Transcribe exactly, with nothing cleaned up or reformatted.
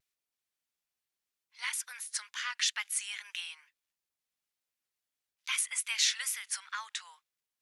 Lass uns zum Park spazieren gehen. Das ist der Schlüssel zum Auto.